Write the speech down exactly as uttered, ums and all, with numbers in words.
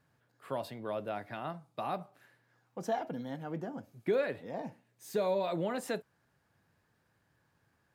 crossing broad dot com. Bob? What's happening, man? How we doing? Good. Yeah. So I want to set